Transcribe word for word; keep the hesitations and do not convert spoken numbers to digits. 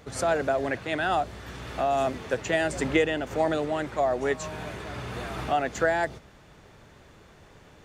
Excited about when it came out, um, the chance to get in a Formula One car, which on a track